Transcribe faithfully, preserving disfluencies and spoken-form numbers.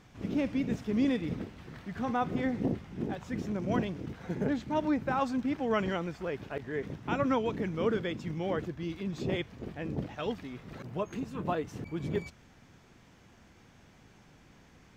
You can't beat this community. You come out here at six in the morning, there's probably a thousand people running around this lake. I agree. I don't know what can motivate you more to be in shape and healthy. What piece of advice would you give to